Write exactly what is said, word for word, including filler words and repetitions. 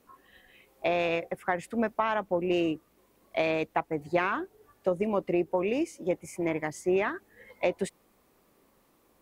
Ε, ευχαριστούμε πάρα πολύ ε, τα παιδιά, το Δήμο Τρίπολης για τη συνεργασία, ε, τους